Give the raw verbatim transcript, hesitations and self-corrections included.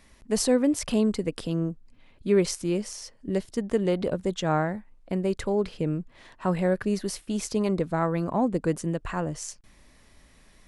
The servants came to the king. Eurystheus lifted the lid of the jar, and they told him how Heracles was feasting and devouring all the goods in the palace.